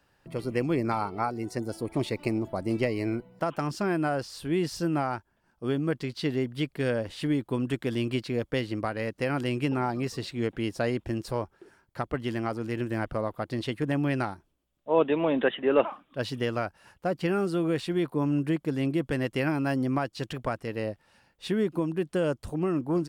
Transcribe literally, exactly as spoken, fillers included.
就是在每那啊凌晨的所中些跟华电家人，他当上呢随时呢为么这些人这个是为工这个领域这个背景吧的，但那领域呢也是需要比在拼凑，卡不就能够做领域的漂亮发展，些就在每那。哦，对么，这是对了，这是对了。但这样如果是为工这个领域变得这样，那你妈这这把的嘞，是为工这的土门工